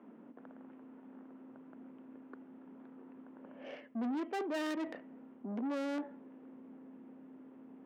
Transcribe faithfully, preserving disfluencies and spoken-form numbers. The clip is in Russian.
Мне подарок дня.